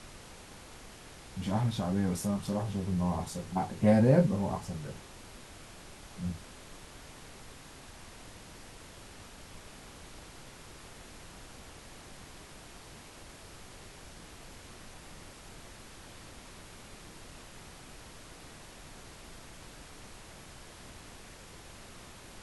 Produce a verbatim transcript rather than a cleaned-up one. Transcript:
مش احلى شعبيه، بس انا بصراحه شايف ان هو احسن كراب، هو احسن راب. مم.